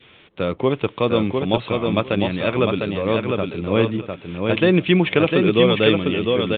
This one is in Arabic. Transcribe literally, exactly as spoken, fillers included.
كرة القدم في مصر عامة، يعني أغلب الإدارات بتاعت النوادي هتلاقي إن في مشكلة في الإدارة دايما.